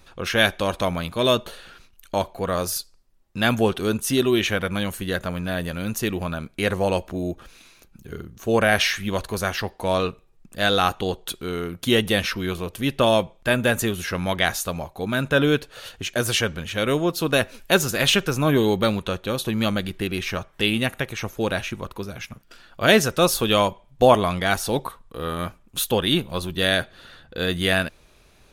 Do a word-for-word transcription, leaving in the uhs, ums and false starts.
a saját tartalmaink alatt, akkor az nem volt öncélú, és erre nagyon figyeltem, hogy ne legyen öncélú, hanem érvalapú, forrás hivatkozásokkal ellátott, kiegyensúlyozott vita, tendenciózusan magáztam a kommentelőt, és ez esetben is erről volt szó, de ez az eset, ez nagyon jól bemutatja azt, hogy mi a megítélése a tényeknek és a forrás hivatkozásnak. A helyzet az, hogy a barlangászok uh, sztori, az ugye egy ilyen